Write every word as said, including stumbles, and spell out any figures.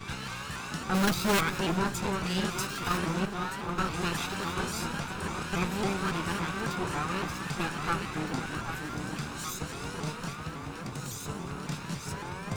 Unless you are able to eat a meat or vegetables, everyone in two hours can't have food.